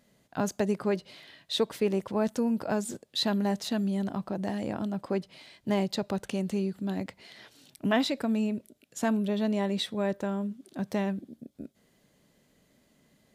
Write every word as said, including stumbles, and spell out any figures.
Az pedig, hogy sokfélék voltunk, az sem lett semmilyen akadálya annak, hogy ne egy csapatként éljük meg. A másik, ami számomra zseniális volt a, a te